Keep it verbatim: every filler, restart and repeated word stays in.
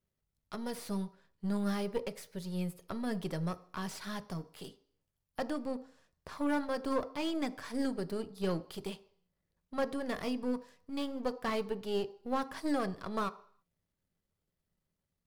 ꯑꯃꯁꯨꯡ ꯅꯨꯡꯉꯥꯏꯕ ꯑꯦꯛꯁꯄꯤꯔꯤꯌꯦꯟꯁ ꯑꯃꯒꯤꯗꯃꯛ ꯑꯥꯁꯥ ꯇꯧꯈꯤ꯫ ꯑꯗꯨꯕꯨ ꯊꯧꯔꯝ ꯑꯗꯨ ꯑꯩꯅ ꯈꯜꯂꯨꯕꯗꯨ ꯌꯧꯈꯤꯗꯦ, ꯃꯗꯨꯅ ꯑꯩꯕꯨ ꯅꯤꯡꯕ ꯀꯥꯏꯕꯒꯤ ꯋꯥꯈꯜꯂꯣꯟ ꯑꯃ